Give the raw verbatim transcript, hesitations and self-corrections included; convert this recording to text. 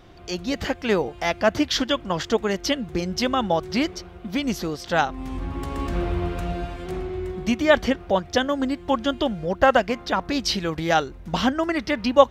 এগিয়ে থাকলেও একাধিক সুযোগ নষ্ট করেছেন বেনজেমা, মদ্রিচ, ভিনিসিয়াসরা। দ্বিতীয়ার্ধের পঞ্চান্ন মিনিট পর্যন্ত মোটা দাগে চাপেই ছিল রিয়াল। বাহান্ন মিনিটে ডি